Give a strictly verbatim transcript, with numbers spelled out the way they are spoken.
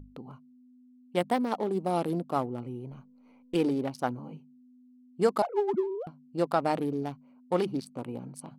rajattua. Ja tämä oli vaarin kaulaliina, Elida sanoi. Joka ruudulla, joka värillä oli historiansa.